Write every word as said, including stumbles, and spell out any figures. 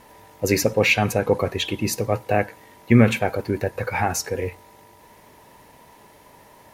Az iszapos sáncárkokat is kitisztogatták, gyümölcsfákat ültettek a ház köré.